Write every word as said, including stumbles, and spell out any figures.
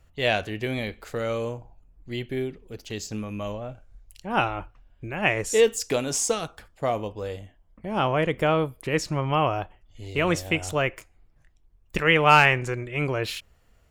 Yeah, they're doing a Crow reboot with Jason Momoa. Ah, nice. It's gonna suck, probably. Yeah, way to go, Jason Momoa. Yeah. He only speaks like three lines in English.